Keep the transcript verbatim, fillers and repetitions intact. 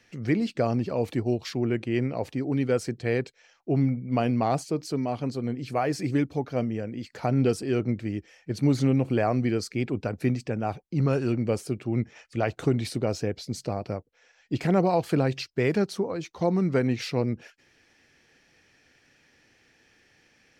will ich gar nicht auf die Hochschule gehen, auf die Universität, um meinen Master zu machen, sondern ich weiß, ich will programmieren. Ich kann das irgendwie. Jetzt muss ich nur noch lernen, wie das geht und dann finde ich danach immer irgendwas zu tun. Vielleicht gründe ich sogar selbst ein Startup. Ich kann aber auch vielleicht später zu euch kommen, wenn ich schon